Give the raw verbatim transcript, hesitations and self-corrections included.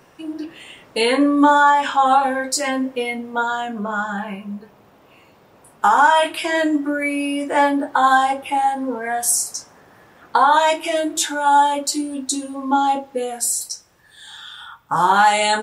In my heart and in my mind, I can breathe and I can rest. I can try to do my best. I am